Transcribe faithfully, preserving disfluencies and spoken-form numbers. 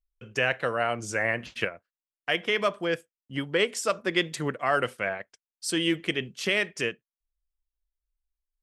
deck around Xantcha. I came up with, you make something into an artifact so you can enchant it